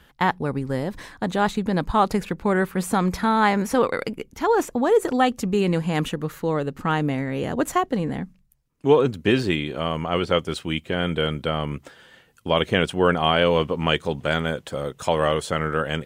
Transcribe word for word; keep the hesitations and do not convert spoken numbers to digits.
at Where We Live. Uh, Josh, you've been a politics reporter for some time. So tell us, what is it like to be in New Hampshire before the primary? Uh, what's happening there? Well, it's busy. Um, I was out this weekend, and um, a lot of candidates were in Iowa, but Michael Bennet, uh, Colorado senator and